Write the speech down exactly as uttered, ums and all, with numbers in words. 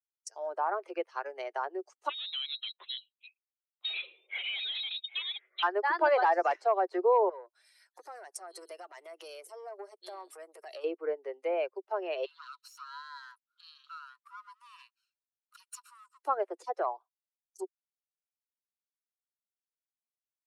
어, 나랑 되게 다르네. 나는 쿠팡 나는 쿠팡에 나를 맞춰가지고 쿠팡에 맞춰가지고 내가 만약에 살려고 했던 음. 브랜드가 A 브랜드인데 쿠팡에 A가 없어. 어, 그러면은 그 제품을 쿠팡에서 찾아.